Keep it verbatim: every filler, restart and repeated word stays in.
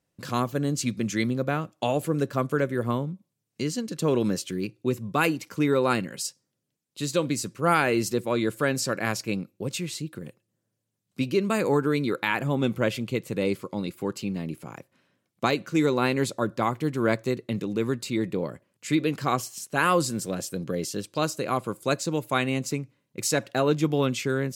confidence you've been dreaming about, all from the comfort of your home, isn't a total mystery with Byte clear aligners. Just don't be surprised if all your friends start asking, what's your secret? Begin by ordering your at-home impression kit today for only fourteen ninety-five dollars. Byte clear aligners are doctor-directed and delivered to your door. Treatment costs thousands less than braces, plus they offer flexible financing, accept eligible insurance,